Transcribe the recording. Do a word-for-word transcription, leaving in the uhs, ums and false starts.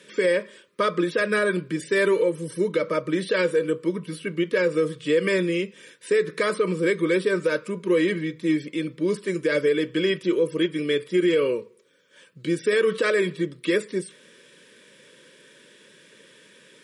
Fair, publisher Naren Bisero of Vuga Publishers and the Book Distributors of Germany, said customs regulations are too prohibitive in boosting the availability of reading material. Bisero challenged guests